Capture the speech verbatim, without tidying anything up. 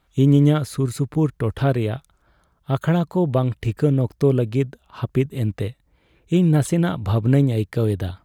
ᱤᱧ ᱤᱧᱟᱹᱜ ᱥᱩᱨᱥᱩᱯᱩᱨ ᱴᱚᱴᱷᱟ ᱨᱮᱭᱟᱜ ᱟᱠᱷᱲᱟ ᱠᱚ ᱵᱟᱝ ᱴᱷᱤᱠᱟᱹᱱ ᱚᱠᱛᱚ ᱞᱟᱹᱜᱤᱫ ᱦᱟᱹᱯᱤᱫ ᱮᱱᱛᱮ ᱤᱧ ᱱᱟᱥᱮᱱᱟᱜ ᱵᱷᱟᱵᱽᱱᱟᱧ ᱟᱹᱭᱠᱟᱹᱣ ᱮᱫᱟ ᱾